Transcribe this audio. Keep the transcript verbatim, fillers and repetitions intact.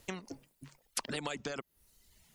They might bet